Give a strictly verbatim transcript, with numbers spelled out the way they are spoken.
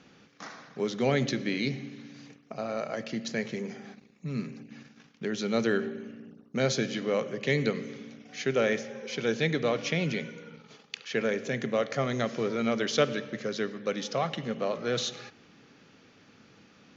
was going to be, uh, I keep thinking, hmm, there's another message about the kingdom. Should I, should I think about changing? Should I think about coming up with another subject because everybody's talking about this?